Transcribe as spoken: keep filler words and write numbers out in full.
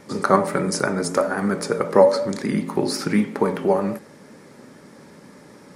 circumference and its diameter approximately equals three point one